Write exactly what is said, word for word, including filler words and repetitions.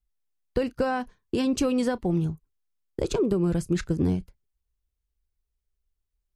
Только я ничего не запомнил. Зачем, думаю, раз Мишка знает?»